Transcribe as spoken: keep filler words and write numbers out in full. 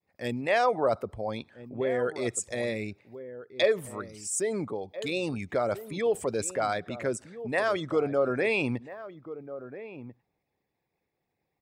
And now we're at the point where it's a every single game you got to feel for this guy, because now you go to Notre Dame. Now you go to Notre Dame.